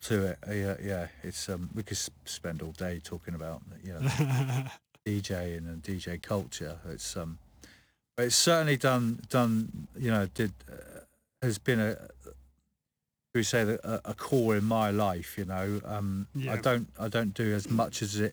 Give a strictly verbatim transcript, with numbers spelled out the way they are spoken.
to it. Uh, yeah, yeah. It's um, we could spend all day talking about you know DJing and D J culture. It's um, but it's certainly done done. You know, did uh, has been a. We say that a, a core in my life. You know, um, yeah. I don't I don't do as much as it